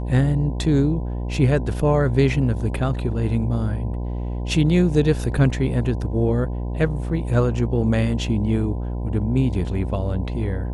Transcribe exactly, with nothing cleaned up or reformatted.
And, too, she had the far vision of the calculating mind. She knew that if the country entered the war, every eligible man she knew would immediately volunteer.